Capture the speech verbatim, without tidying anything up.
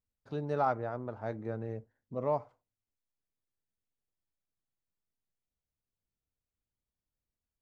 داخلين نلعب يا عم الحاج يعني. بنروح.